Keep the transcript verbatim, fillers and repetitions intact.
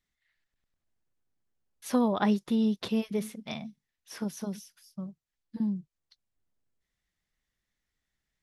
そう、アイティー 系ですね。そうそうそうそう。うん。